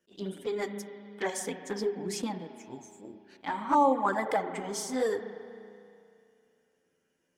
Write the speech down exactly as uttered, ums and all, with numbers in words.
infinite blessing， 这是无限的祝福。然后我的感觉是，